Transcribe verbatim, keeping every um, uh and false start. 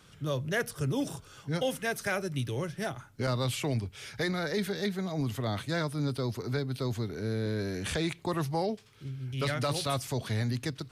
loopt net genoeg, ja. of net gaat het niet door. Ja, ja dat is zonde. Hey, nou even, even een andere vraag. Jij had het net over, we hebben het over uh, G-korfbal. Ja, dat, dat staat voor gehandicapten